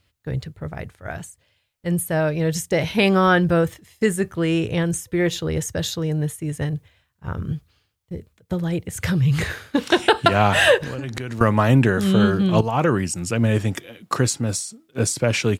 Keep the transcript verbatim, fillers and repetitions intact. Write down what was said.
going to provide for us. And so, you know, just to hang on both physically and spiritually, especially in this season, um, the, the light is coming. Yeah, what a good reminder for mm-hmm. a lot of reasons. I mean, I think Christmas especially